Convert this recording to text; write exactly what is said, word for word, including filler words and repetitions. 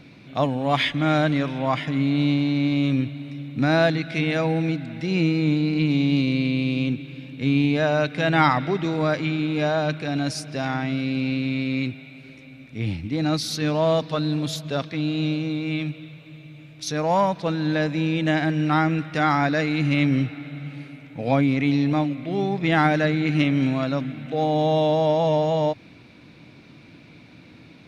الرحمن الرحيم مالك يوم الدين إياك نعبد وإياك نستعين اهدنا الصراط المستقيم صراط الذين أنعمت عليهم غير المغضوب عليهم ولا الضالين.